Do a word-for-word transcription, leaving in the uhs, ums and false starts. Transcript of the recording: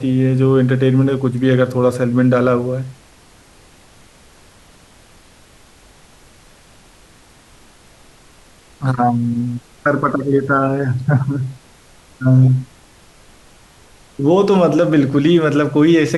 कि ये जो एंटरटेनमेंट है कुछ भी अगर थोड़ा सा एलिमेंट डाला हुआ है। हाँ, सर पटक लेता है। हाँ, वो तो मतलब बिल्कुल ही मतलब कोई ऐसे